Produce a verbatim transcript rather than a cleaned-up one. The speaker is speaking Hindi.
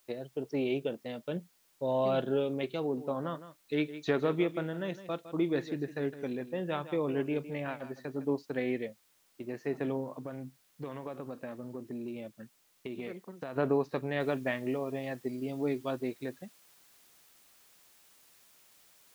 यार फिर तो यही करते हैं अपन। और मैं क्या बोलता हूँ ना, एक जगह भी अपन है ना इस बार थोड़ी वैसी डिसाइड कर लेते हैं जहाँ पे ऑलरेडी अपने आधे से तो दोस्त रह ही रहे हैं। कि जैसे चलो अपन दोनों का तो पता है अपन को दिल्ली है अपन, ठीक है। बिल्कुल। ज्यादा दोस्त अपने अगर बैंगलोर है या दिल्ली है वो एक बार देख लेते हैं।